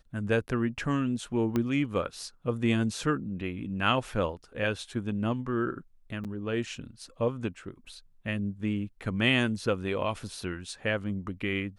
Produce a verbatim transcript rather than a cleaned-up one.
and that the returns will relieve us of the uncertainty now felt as to the number and relations of the troops, and the commands of the officers having brigades